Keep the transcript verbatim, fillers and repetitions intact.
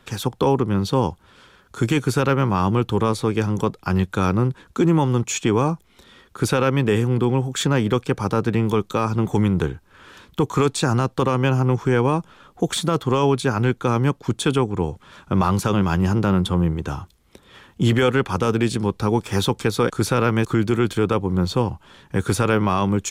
계속 떠오르면서 그게 그 사람의 마음을 돌아서게 한 것 아닐까 하는 끊임없는 추리와 그 사람이 내 행동을 혹시나 이렇게 받아들인 걸까 하는 고민들, 또 그렇지 않았더라면 하는 후회와 혹시나 돌아오지 않을까 하며 구체적으로 망상을 많이 한다는 점입니다. 이별을 받아들이지 못하고 계속해서 그 사람의 글들을 들여다보면서 그 사람의 마음을